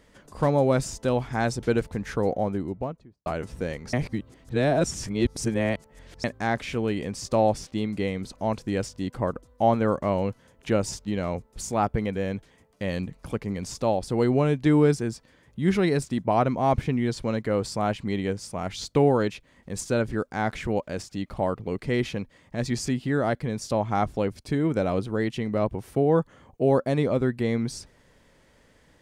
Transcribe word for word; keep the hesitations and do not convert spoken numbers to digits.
Chrome O S still has a bit of control on the Ubuntu side of things. And actually install Steam games onto the S D card on their own, just, you know, slapping it in and clicking install. So what you want to do is, is usually it's the bottom option. You just want to go slash media slash storage instead of your actual S D card location. As you see here, I can install Half-Life two that I was raging about before, or any other games